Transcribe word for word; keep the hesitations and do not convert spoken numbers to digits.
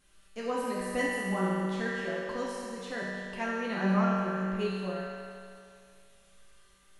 It was an expensive one in the churchyard close to the church. Katerina Ivanovna had paid for it.